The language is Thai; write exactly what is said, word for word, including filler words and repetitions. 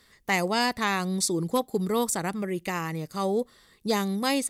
แต่ว่าทางศูนย์ควบคุมโรคสหรัฐอเมริกาเนี่ยเขายังไม่